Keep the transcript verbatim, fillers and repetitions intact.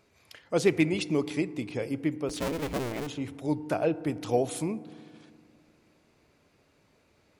Also ich bin nicht nur Kritiker, ich bin persönlich und menschlich brutal betroffen